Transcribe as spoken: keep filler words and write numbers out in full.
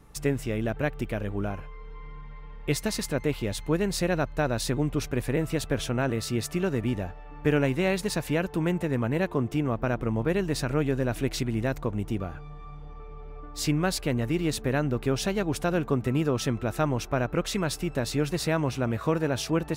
consistencia y la práctica regular. Estas estrategias pueden ser adaptadas según tus preferencias personales y estilo de vida, pero la idea es desafiar tu mente de manera continua para promover el desarrollo de la flexibilidad cognitiva. Sin más que añadir y esperando que os haya gustado el contenido, os emplazamos para próximas citas y os deseamos la mejor de las suertes.